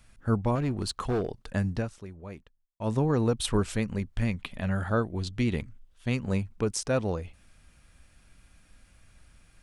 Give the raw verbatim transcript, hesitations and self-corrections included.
Her body was cold and deathly white, although her lips were faintly pink and her heart was beating, faintly but steadily.